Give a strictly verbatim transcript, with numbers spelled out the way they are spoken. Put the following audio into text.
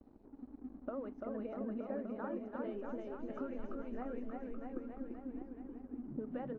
Oh, it's oh, it's oh, it's very nice place. According to Mary, Mary, Mary, Mary, Mary. You better